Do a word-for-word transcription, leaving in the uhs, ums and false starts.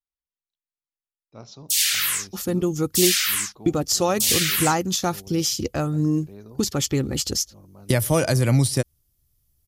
wenn du wirklich überzeugt und leidenschaftlich ähm, Fußball spielen möchtest. Ja, voll. Also da musst du ja